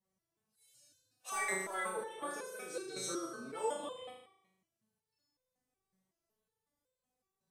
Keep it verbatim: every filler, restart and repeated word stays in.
Higher priority, bunch of things that deserve no money.